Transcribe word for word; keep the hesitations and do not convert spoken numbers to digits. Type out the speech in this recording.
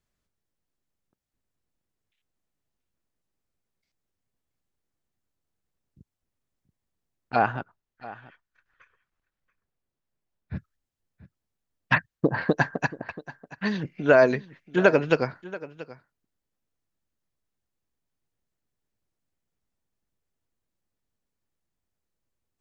Ajá. Dale. Te toca, te toca.